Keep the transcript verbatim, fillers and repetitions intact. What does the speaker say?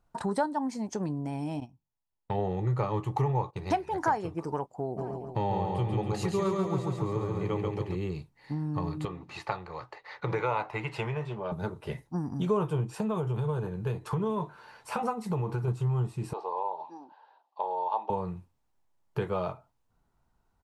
도전 정신이 좀 있네. 어, 그러니까 어, 좀 그런 것 같긴 해. 캠핑카 약간 좀, 얘기도 그렇고. 어, 좀 뭔가 시도해보고 싶은 이런 것들이 음. 어, 좀 비슷한 것 같아. 그럼 내가 되게 재밌는 질문 한번 해볼게. 음, 음. 이거는 좀 생각을 좀 해봐야 되는데 전혀 상상치도 못했던 질문일 수 있어서 음. 어, 한번 내가